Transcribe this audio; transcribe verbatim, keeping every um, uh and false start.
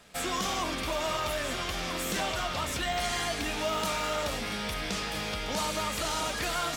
Судьбой все до последнего, глаза закрыты.